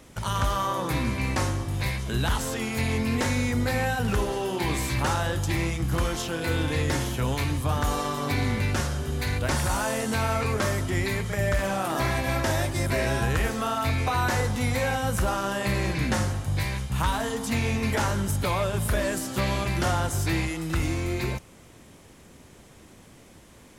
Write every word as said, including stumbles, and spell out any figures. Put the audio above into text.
Arm, lass ihn nie mehr los, halt ihn kuschelig und warm. Dein kleiner Reggae-Bär will immer bei dir sein. Halt ihn ganz doll fest und lass ihn nie